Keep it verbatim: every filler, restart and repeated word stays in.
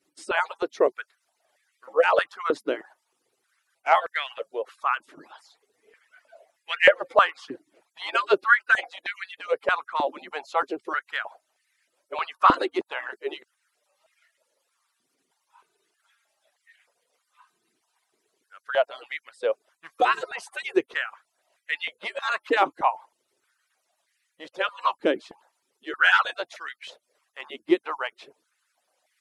sound of the trumpet. Rally to us there. Our God will fight for us. Whatever place you. Do you know the three things you do when you do a cattle call when you've been searching for a cow? And when you finally get there and you I forgot to unmute myself. You finally see the cow and you give out a cow call. You tell the location. You rally the troops and you get direction.